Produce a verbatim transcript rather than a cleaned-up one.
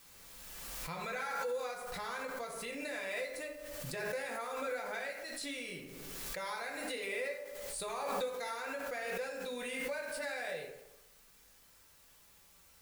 हमरा ओ स्थान पसिन्न अछि जतय हम रहैत छी, कारण जे सब दोकान पैदल दूरी पर छै।